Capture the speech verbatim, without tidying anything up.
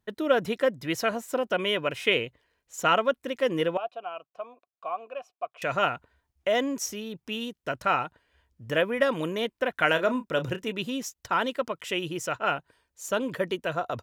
चतुरधिकद्विसहस्रतमे वर्षे सार्वत्रिकनिर्वाचनार्थं काङ्ग्रेस् पक्षः एन् C P तथा द्रविडमुन्नेत्रकळगम् प्रभृतिभिः स्थानिकपक्षैः सह सङ्घटितः अभवत्।